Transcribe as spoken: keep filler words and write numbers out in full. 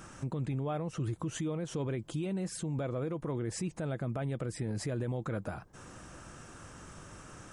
Continuaron sus discusiones sobre quién es un verdadero progresista en la campaña presidencial demócrata.